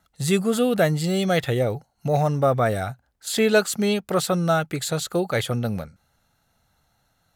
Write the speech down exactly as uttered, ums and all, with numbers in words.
जिगुजौ दाइनजिनै मायथाइयाव महन बाबाआ श्री लक्ष्मी प्रसन्ना पिक्चार्सखौ गायसनदोंमोन।